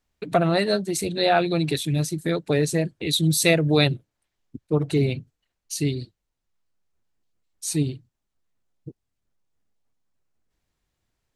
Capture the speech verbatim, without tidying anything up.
para no decirle algo ni que suene así feo, puede ser, es un ser bueno, porque sí, sí,